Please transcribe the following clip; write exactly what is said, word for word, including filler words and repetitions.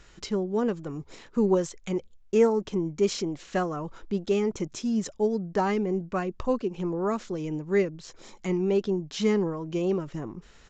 till one of them, who was an ill-conditioned fellow, began to tease old Diamond by poking him roughly in the ribs, and making general game of him.